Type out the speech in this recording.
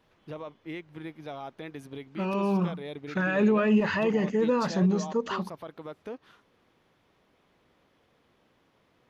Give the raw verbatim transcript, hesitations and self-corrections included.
جاب एक ब्रेक लगाते हैं डिस्क ब्रेक भी तो उसका रेयर ब्रेक فقالوا اي حاجه كده عشان الناس تضحك. سفر के वक्त